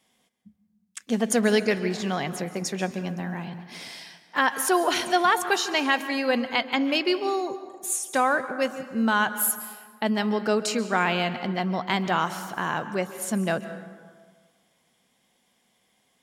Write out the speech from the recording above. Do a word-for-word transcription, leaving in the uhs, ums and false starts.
Yeah, that's a really good regional answer. Thanks for jumping in there, Ryan. Uh, so the last question I have for you, and, and maybe we'll start with Mats, and then we'll go to Ryan, and then we'll end off uh, with some notes.